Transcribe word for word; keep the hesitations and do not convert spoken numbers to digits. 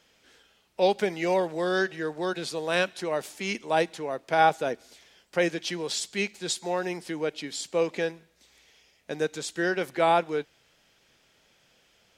Open your word. Your word is a lamp to our feet, light to our path. I pray that you will speak this morning through what you've spoken, and that the Spirit of God would